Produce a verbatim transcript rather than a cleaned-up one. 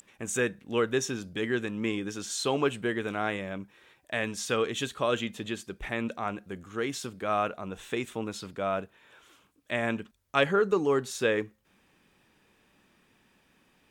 and said, Lord, this is bigger than me. This is so much bigger than I am. And so it's just caused you to just depend on the grace of God, on the faithfulness of God. And I heard the Lord say,